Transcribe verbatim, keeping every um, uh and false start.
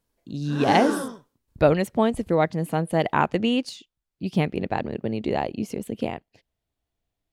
Yes. Bonus points if you're watching the sunset at the beach. You can't be in a bad mood when you do that. You seriously can't.